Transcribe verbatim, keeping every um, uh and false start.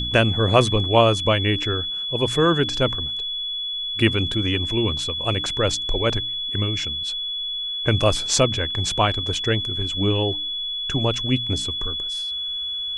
Then her husband was, by nature, of a fervid temperament, given to the influence of unexpressed poetic emotions, and thus subject, in spite of the strength of his will, to much weakness of purpose.